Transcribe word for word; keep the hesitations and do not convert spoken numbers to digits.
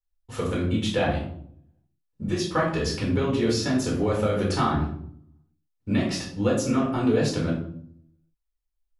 of them each day. This practice can build your sense of worth over time. Next, let's not underestimate